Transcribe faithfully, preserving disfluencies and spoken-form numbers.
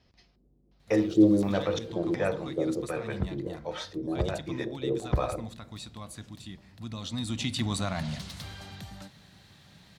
Él tiene una personalidad un tanto pervertida, obstinada y despreocupada. Вы должны изучить его заранее.